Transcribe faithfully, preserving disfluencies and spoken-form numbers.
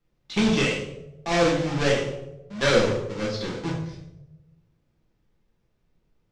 T J, are you ready? No, but let's do it.